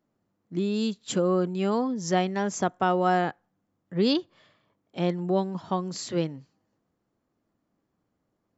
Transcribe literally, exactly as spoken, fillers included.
Lee Choo Neo Zainal Sapari and Wong Hong Suen